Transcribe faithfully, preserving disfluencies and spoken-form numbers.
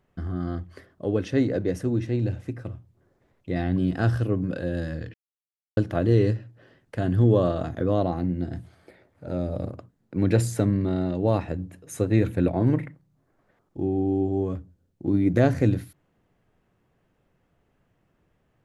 أها. أول شيء أبي أسوي شيء له فكرة. يعني آخر آه، اشتغلت عليه كان هو عبارة عن آه، مجسم آه، واحد صغير في العمر، و... ويداخل